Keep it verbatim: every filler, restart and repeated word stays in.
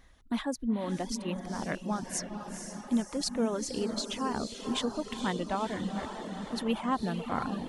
My husband will investigate the matter at once, and if this girl is Ada's child, we shall hope to find a daughter in her, as we have none of our own.